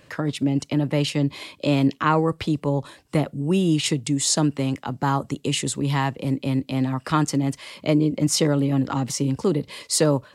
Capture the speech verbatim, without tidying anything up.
encouragement, innovation in our people that we should do something about the issues we have in, in, in our continent, and in, in Sierra Leone obviously included. So